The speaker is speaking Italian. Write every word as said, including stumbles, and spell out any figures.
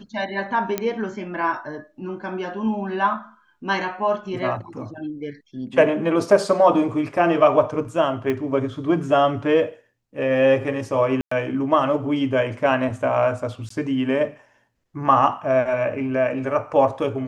cioè in realtà a vederlo sembra eh, non cambiato nulla, ma i rapporti in realtà si Esatto. sono invertiti. Cioè, ne- nello stesso modo in cui il cane va a quattro zampe e tu vai su due zampe, eh, che ne so, il- l'umano guida, il cane sta, sta sul sedile, ma eh, il, il rapporto è comunque